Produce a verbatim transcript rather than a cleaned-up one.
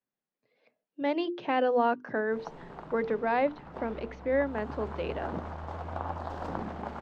Many catalog curves were derived from experimental data.